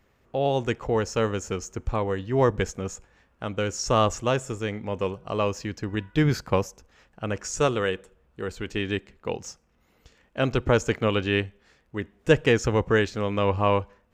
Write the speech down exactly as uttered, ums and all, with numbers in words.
all the core services to power your business, and their SaaS licensing model allows you to reduce cost and accelerate your strategic goals. Enterprise technology with decades of operational know-how